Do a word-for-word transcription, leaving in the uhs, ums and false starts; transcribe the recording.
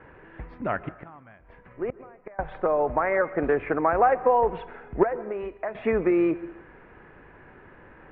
Snarky comment. Leave my gas stove, my air conditioner, my light bulbs, red meat, S U V,